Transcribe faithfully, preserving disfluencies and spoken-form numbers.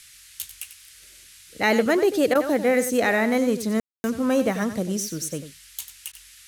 Ɗaliban da ke ɗaukar darasi a ranar Litinin sun fi mai da hankali sosai.